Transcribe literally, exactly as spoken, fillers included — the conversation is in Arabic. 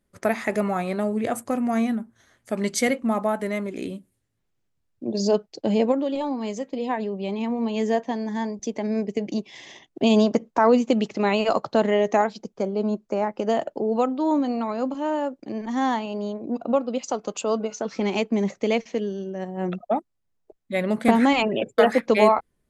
اقترح حاجة معينة وليه افكار معينة، فبنتشارك مع بعض نعمل ايه. بالظبط، هي برضو ليها مميزات وليها عيوب. يعني هي مميزاتها انها انتي تمام بتبقي يعني بتتعودي تبقي اجتماعية اكتر، تعرفي تتكلمي بتاع كده. وبرضو من عيوبها انها يعني برضو بيحصل تاتشات، بيحصل خناقات من اختلاف ال- اه، يعني ممكن حد فاهمة، يعني يختار اختلاف حاجات الطباع.